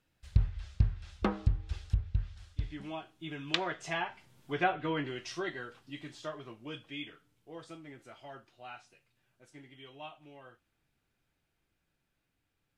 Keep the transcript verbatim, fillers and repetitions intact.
If you want even more attack, without going to a trigger, you can start with a wood beater or something that's a hard plastic. That's going to give you a lot more